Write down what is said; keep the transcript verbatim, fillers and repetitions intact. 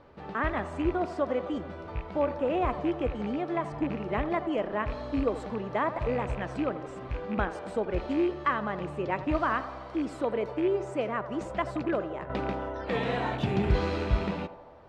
ha nacido sobre ti, porque he aquí que tinieblas cubrirán la tierra y oscuridad las naciones, mas sobre ti amanecerá Jehová, y sobre ti será vista su gloria. He aquí